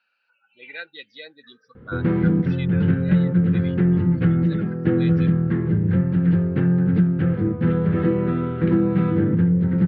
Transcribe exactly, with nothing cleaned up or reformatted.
Le grandi aziende di informatica possiedono migliaia di brevetti che utilizzano per proteggere